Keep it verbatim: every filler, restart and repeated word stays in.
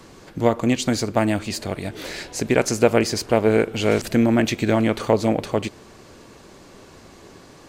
Była konieczność zadbania o historię. Sybiracy zdawali sobie sprawę, że w tym momencie, kiedy oni odchodzą, odchodzi